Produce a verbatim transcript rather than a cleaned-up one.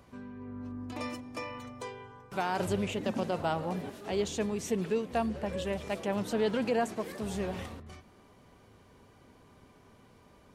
Bardzo mi się to podobało, a jeszcze mój syn był tam, także tak ja bym sobie drugi raz powtórzyła.